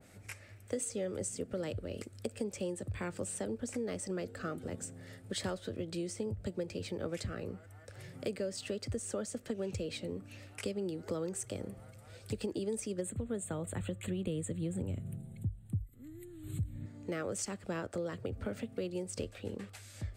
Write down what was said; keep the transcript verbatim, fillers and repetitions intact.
This serum is super lightweight. It contains a powerful seven percent niacinamide complex, which helps with reducing pigmentation over time. It goes straight to the source of pigmentation, giving you glowing skin. You can even see visible results after three days of using it. Now let's talk about the Lakme Perfect Radiance Day Cream.